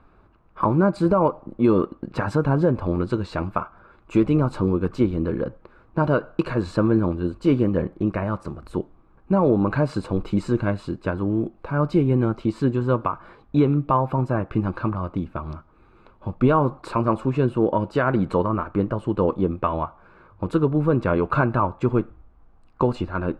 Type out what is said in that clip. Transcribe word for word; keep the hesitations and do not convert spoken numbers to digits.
好，那知道有假设他认同了这个想法，决定要成为一个戒烟的人，那他一开始身份认同就是戒烟的人应该要怎么做？那我们开始从提示开始，假如他要戒烟呢，提示就是要把烟包放在平常看不到的地方啊，哦，不要常常出现说哦家里走到哪边到处都有烟包啊，哦，这个部分假如有看到就会勾起他的